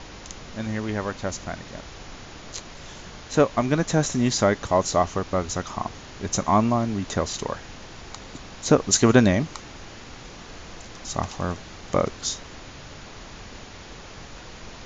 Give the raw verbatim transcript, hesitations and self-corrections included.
And here we have our test plan again. So I'm going to test a new site called software bugs dot com. It's an online retail store. So let's give it a name. Software Bugs.